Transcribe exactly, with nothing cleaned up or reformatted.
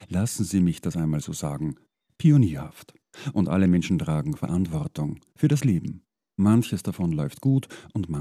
Lassen Sie mich das einmal so sagen, pionierhaft. Und alle Menschen tragen Verantwortung für das Leben. Manches davon läuft gut und